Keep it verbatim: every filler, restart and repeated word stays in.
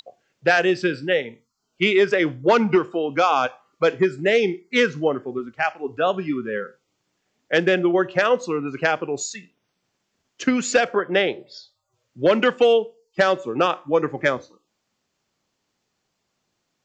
That is his name. He is a wonderful God, but his name is wonderful. There's a capital W there. And then the word counselor, there's a capital C. Two separate names. Wonderful Counselor, not Wonderful Counselor.